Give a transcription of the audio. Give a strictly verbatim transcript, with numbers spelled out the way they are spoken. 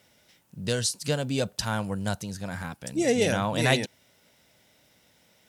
there's gonna be a time where nothing's gonna happen. Yeah, yeah. You know, and yeah, I. Yeah.